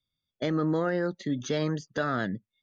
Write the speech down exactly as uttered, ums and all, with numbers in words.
A memorial to James Donne